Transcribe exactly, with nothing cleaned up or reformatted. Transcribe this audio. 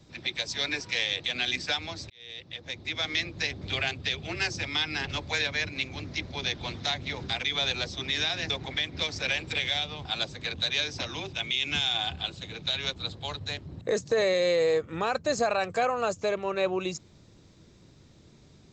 Notificaciones que, que analizamos que efectivamente durante una semana no puede haber ningún tipo de contagio arriba de las unidades. El documento será entregado a la Secretaría de Salud, también a, al Secretario de Transporte. Este martes arrancaron las termonebulizaciones